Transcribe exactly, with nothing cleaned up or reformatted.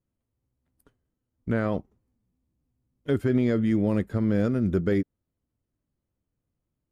Now, if any of you want to come in and debate